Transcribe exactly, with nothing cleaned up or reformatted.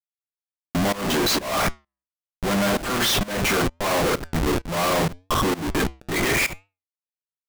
Marge's lie. When I first met your father, he was mild, crude, and piggish.